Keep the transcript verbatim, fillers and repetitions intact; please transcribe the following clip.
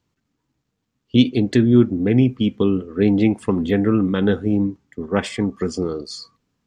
He interviewed many people ranging from General Mannerheim to Russian prisoners.